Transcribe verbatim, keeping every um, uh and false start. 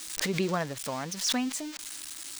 Could he be one of the thorns of Swainson?